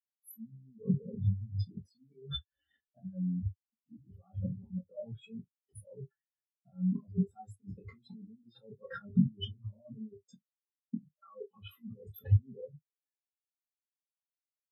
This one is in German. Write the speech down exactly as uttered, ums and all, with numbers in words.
viel oder als Initiative. Ähm, das war schon nach einem Tag schon der Fall. Ähm, also das heisst, dass eine gewisse Mindesthaltbarkeit die wir schon haben, damit auch als Fluggast verhindern.